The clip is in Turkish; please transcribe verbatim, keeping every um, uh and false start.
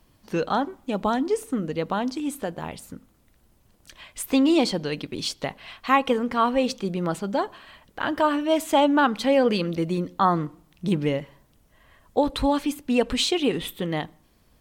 an yabancısındır, yabancı hissedersin. Sting'in yaşadığı gibi işte. Herkesin kahve içtiği bir masada ben kahve sevmem, çay alayım dediğin an gibi. O tuhaf his bir yapışır ya üstüne.